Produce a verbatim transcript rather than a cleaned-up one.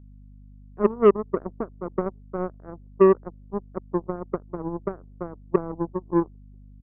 Are you able to accept the best uh, uh, still as this approval that the results that you are using it?